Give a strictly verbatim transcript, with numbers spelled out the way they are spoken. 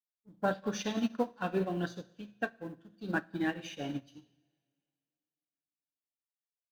Il palcoscenico aveva una soffitta con tutti i macchinari scenici.